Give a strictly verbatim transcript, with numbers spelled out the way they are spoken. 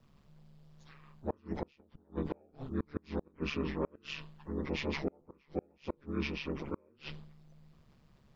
Mais uma educação fundamental, e utilização de ciências gerais, alimentação escolar para a escola, sete mil e seiscentos reais.